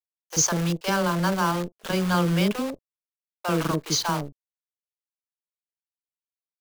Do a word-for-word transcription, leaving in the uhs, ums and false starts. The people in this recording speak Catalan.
De Sant Miquel a Nadal reina el mero pel roquissal.